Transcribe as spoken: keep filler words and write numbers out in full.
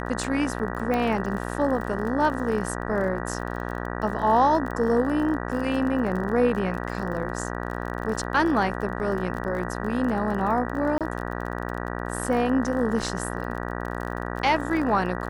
The trees were grand and full of the loveliest birds, of all glowing, gleaming, and radiant colors, which, unlike the brilliant birds we know in our world, sang deliciously. Every one, of